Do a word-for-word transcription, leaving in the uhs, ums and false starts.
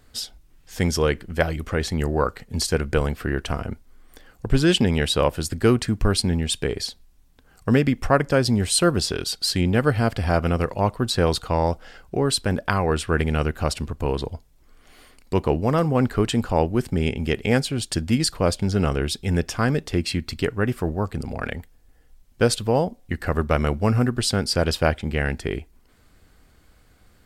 Things like value pricing your work instead of billing for your time, or positioning yourself as the go-to person in your space, or maybe productizing your services so you never have to have another awkward sales call or spend hours writing another custom proposal. Book a one-on-one coaching call with me and get answers to these questions and others in the time it takes you to get ready for work in the morning. Best of all, you're covered by my one hundred percent satisfaction guarantee.